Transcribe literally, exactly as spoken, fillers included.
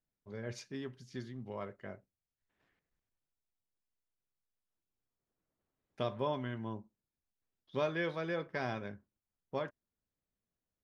Conversa e eu preciso ir embora, cara. Tá bom, meu irmão? Valeu, valeu, cara. Forte